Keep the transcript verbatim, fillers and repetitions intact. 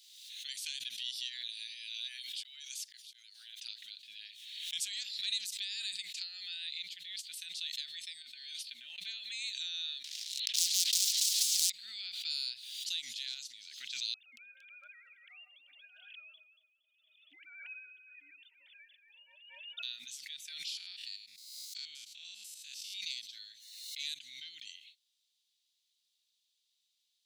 I'm excited to be here, and I, uh, enjoy the scripture that we're going to talk about today. And so, yeah, my name is Ben. I think Tom uh, introduced essentially everything that there is to know about me. Um, I grew up uh, playing jazz music, which is awesome. Um, this is going to sound shocking. I was both a teenager and moody.